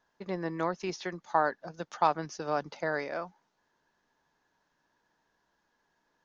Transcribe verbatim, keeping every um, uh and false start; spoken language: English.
In the northeastern part of the province of Ontario.